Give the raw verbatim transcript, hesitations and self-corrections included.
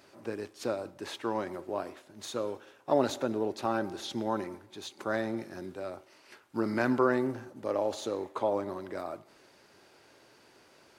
that it's uh, destroying of life. And so I want to spend a little time this morning just praying and uh, remembering, but also calling on God.